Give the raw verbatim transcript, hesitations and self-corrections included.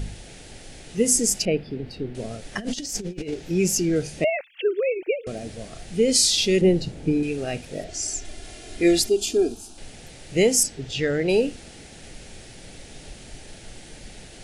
This is taking too long. I just need an easier thing. What I want. This shouldn't be like this. Here's the truth. This journey